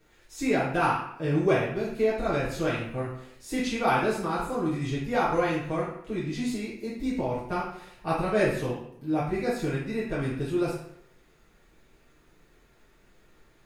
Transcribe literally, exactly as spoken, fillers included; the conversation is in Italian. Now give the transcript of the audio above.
sia da eh, web che attraverso Anchor. Se ci vai da smartphone, lui ti dice ti apro Anchor, tu gli dici sì e ti porta attraverso l'applicazione direttamente sulla